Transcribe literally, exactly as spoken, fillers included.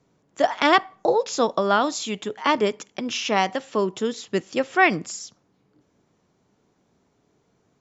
The app also allows you to edit and share the photos with your friends.